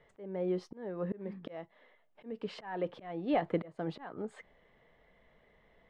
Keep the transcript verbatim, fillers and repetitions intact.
i mig just nu och hur mycket, hur mycket kärlek kan jag ge till det som känns.